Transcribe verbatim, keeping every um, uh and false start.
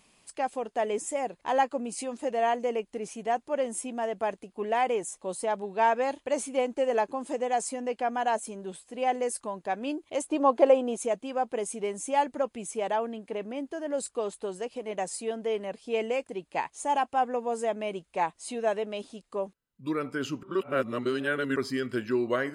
busca fortalecer a la Comisión Federal de Electricidad por encima de particulares. José Abugaber, presidente de la Confederación de Cámaras Industriales CONCAMIN, estimó que la iniciativa presidencial propiciará un incremento de los costos de generación de energía eléctrica. Sara Pablo, Voz de América, Ciudad de México. Durante su presidente Joe Biden